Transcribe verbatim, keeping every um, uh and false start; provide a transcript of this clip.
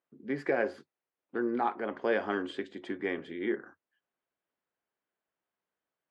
these guys, they're not going to play one hundred sixty-two games a year.